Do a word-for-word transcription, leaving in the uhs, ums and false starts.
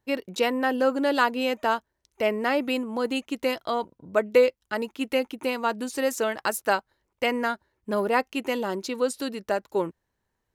मागीर जेन्ना लग्न लागीं येता तेन्नाय बीन मदीं कितें अ बड्डे आनी कितें कितें वा दुसरे सण आसता तेन्ना न्हवऱ्याक कितें ल्हानशी वस्तू दितात कोण